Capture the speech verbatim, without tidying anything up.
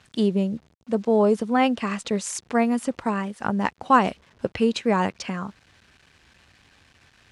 evening, the boys of Lancaster sprang a surprise on that quiet but patriotic town.